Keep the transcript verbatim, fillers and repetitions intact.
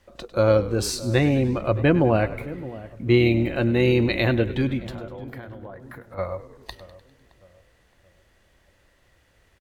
Uh, this name Abimelech being a name and a duty title, kind of like uh,